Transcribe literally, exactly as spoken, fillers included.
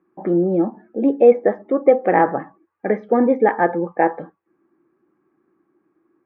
Opinio, li estas tute prava, respondis la advokato.